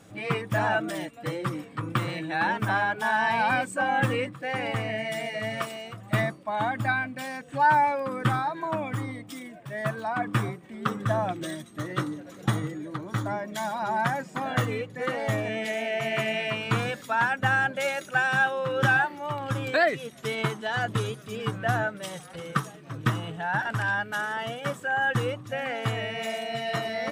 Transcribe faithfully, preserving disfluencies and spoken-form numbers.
कीटामेते नेहाना सड़ीते ए पडांडे साउरा मोड़ी गीते लाडी कीटामेते लूटाना सड़ीते पडांडे साउरा मोड़ी गीते जादी कीटामेते नेहाना सड़ीते